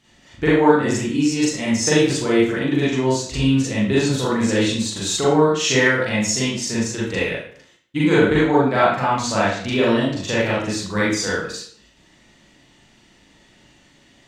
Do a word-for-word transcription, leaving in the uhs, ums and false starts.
Bitwarden is the easiest and safest way for individuals, teams, and business organizations to store, share, and sync sensitive data. You can go to bitwarden dot com slash D L N to check out this great service.